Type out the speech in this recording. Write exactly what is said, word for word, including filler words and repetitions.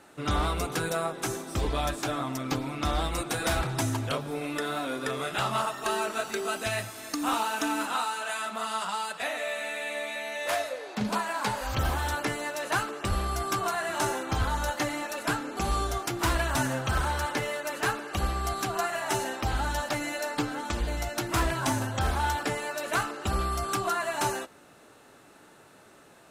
नाम तेरा सुबह शाम लू नाम तेरा जपू मैं हरदम नमः पार्वती पते हर हर महादेव हर हर महादेव शंभू हर हर महादेव शंभू हर हर महादेव शंभू हर हर महादेव हर हर महादेव शंभू हर हर